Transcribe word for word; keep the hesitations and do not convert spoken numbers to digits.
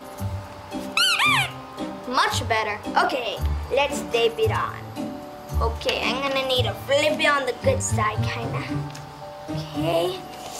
Much better. Okay, let's tape it on. Okay, I'm gonna need to flip it on the good side, kinda. Okay.